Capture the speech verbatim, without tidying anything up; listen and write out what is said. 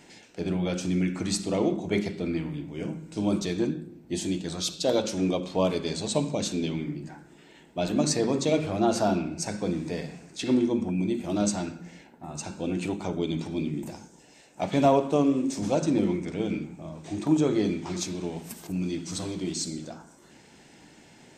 베드로가 주님을 그리스도라고 고백했던 내용이고요. 두 번째는 예수님께서 십자가 죽음과 부활에 대해서 선포하신 내용입니다. 마지막 세 번째가 변화산 사건인데 지금 읽은 본문이 변화산 사건을 기록하고 있는 부분입니다. 앞에 나왔던 두 가지 내용들은 공통적인 방식으로 본문이 구성이 되어 있습니다.